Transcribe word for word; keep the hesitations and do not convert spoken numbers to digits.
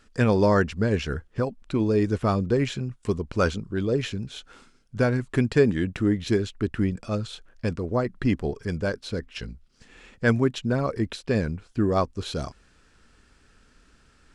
in a large measure, helped to lay the foundation for the pleasant relations that have continued to exist between us and the white people in that section, and which now extend throughout the South.